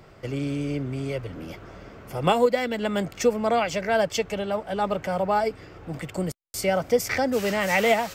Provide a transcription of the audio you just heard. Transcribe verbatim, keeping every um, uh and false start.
سليم مية بالمية. فما هو دائما لما تشوف المراوح شغاله تشكل الامر الكهربائي ممكن تكون السياره تسخن وبناء عليها